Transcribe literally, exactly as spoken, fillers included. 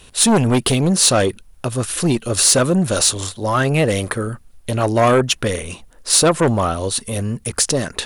Soon we came in sight of a fleet of seven vessels lying at anchor in a large bay, several miles in extent.